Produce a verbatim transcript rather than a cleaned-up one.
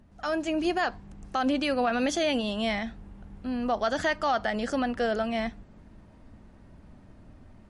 เอาจริงพี่แบบตอนที่ดีลกันไว้มันไม่ใช่อย่างนี้ไงอืมบอกว่าจะแค่กอดแต่อันนี้คือมันเกินแล้วไง